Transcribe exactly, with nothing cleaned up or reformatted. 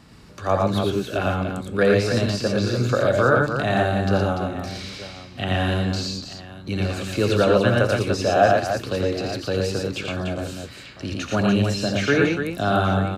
problems with um, race and anti-Semitism forever, and um, and you know, if it feels relevant, that's really sad because the play takes place at the turn of the twentieth century. Um,